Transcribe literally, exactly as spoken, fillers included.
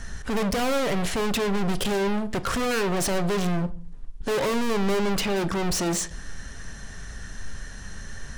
For the duller and fainter we became, the clearer was our vision, though only in momentary glimpses.